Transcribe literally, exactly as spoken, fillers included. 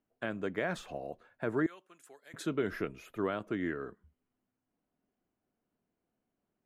and the Gas Hall have reopened for exhibitions throughout the year.